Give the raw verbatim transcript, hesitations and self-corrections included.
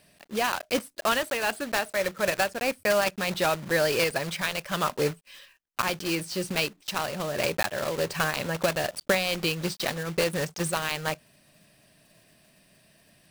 Yeah, it's honestly, that's the best way to put it. That's what I feel like my job really is. I'm trying to come up with ideas to just make Charlie Holiday better all the time, like whether it's branding, just general business design, like